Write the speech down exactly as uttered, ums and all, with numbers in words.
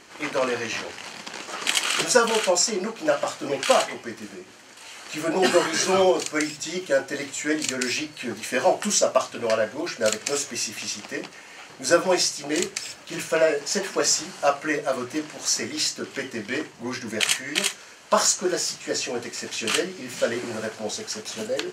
et dans les régions. Nous avons pensé, nous qui n'appartenons pas au P T B, qui venons d'horizons politiques, intellectuels, idéologiques différents, tous appartenant à la gauche, mais avec nos spécificités, nous avons estimé qu'il fallait cette fois-ci appeler à voter pour ces listes P T B, gauche d'ouverture, parce que la situation est exceptionnelle, il fallait une réponse exceptionnelle,